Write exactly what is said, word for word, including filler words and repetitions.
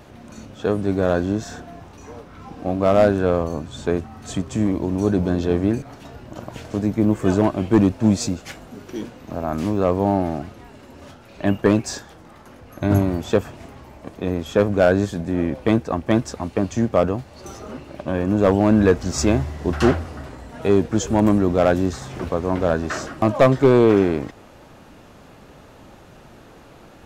Chef de garagiste. Mon garage, euh, se situe au niveau de Bingerville. Il faut dire que nous faisons un peu de tout ici. Okay. Voilà, nous avons un peintre, un chef, un chef garagiste de peintre, en, peintre, en peinture. Pardon. Euh, nous avons un électricien auto et plus moi-même le garagiste, le patron garagiste. En tant que